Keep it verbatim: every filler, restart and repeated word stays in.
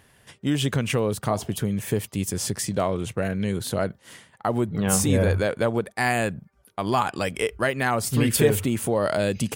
Usually controllers cost between fifty to sixty dollars brand new. So I I would yeah, see yeah. that, that that would add a lot. Like it, right now it's three fifty for a D